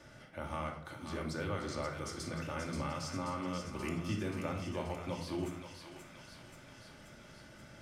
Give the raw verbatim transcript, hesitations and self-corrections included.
Herr Haag, Sie haben selber gesagt, das ist eine kleine Maßnahme. Bringt die denn dann überhaupt noch so